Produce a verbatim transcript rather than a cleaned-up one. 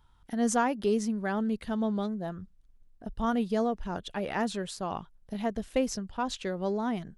And as I, gazing round me, come among them, upon a yellow pouch I azure saw, that had the face and posture of a lion.